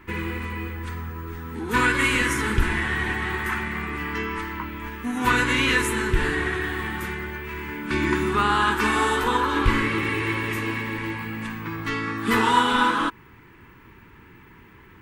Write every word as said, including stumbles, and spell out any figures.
Worthy is the Lamb. Worthy is the Lamb. You are holy. Holy.